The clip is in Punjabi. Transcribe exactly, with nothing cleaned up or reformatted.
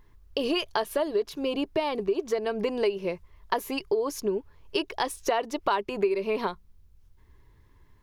ਇਹ ਅਸਲ ਵਿੱਚ ਮੇਰੀ ਭੈਣ ਦੇ ਜਨਮ ਦਿਨ ਲਈ ਹੈ। ਅਸੀਂ ਉਸ ਨੂੰ ਇੱਕ ਅਸਚਰਜ ਪਾਰਟੀ ਦੇ ਰਹੇ ਹਾਂ।